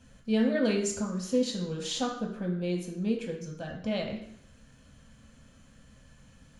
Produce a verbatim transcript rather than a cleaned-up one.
The younger lady's conversation would have shocked the prim maids and matrons of that day.